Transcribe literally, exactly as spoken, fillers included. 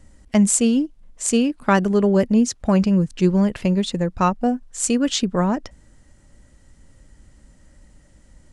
And see, see, cried the little Whitneys, pointing with jubilant fingers to their papa. See what she brought.